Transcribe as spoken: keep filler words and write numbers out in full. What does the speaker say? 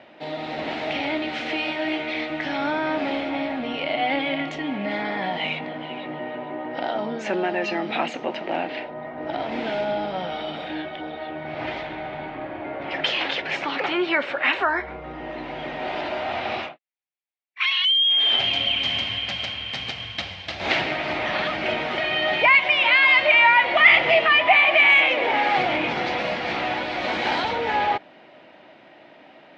Can you feel it coming in the air tonight? Oh, some mothers are impossible to love. Oh, Lord. You can't keep us locked in here forever.